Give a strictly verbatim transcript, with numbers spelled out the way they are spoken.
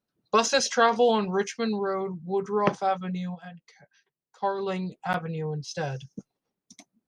Buses travel on Richmond Road, Woodroffe Avenue and Carling Avenue instead.